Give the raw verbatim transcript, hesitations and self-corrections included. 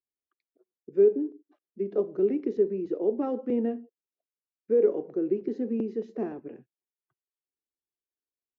Wurden dy't op gelyke wize opboud binne, wurde op gelyke wize stavere.